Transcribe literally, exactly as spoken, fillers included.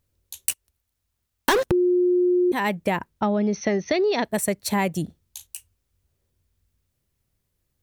ta'adda a wani sansani a ƙasar Chadi.